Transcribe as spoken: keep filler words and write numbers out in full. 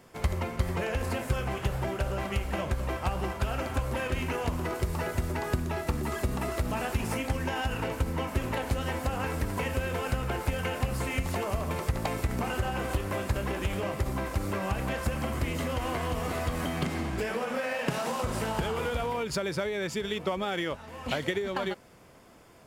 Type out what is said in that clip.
Él se fue muy apurado en micro a buscar un cofre vino para disimular porque un cacho de pan que luego lo metió en el bolsillo. Para darse cuenta te digo, no hay que ser muy pillo. Devolver la bolsa. Devolver la bolsa, le sabía decir Lito a Mario, al querido Mario.